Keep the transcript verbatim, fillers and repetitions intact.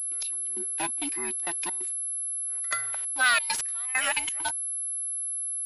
Children, that anchor at that death. Why is Connor having trouble?